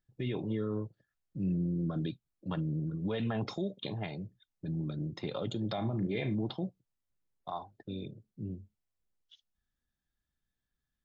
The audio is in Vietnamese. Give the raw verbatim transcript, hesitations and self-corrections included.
Ví dụ như ừm, mình bị mình mình quên mang thuốc chẳng hạn, mình mình thì ở trung tâm á, mình ghé mình mua thuốc. Ờ thì ừ,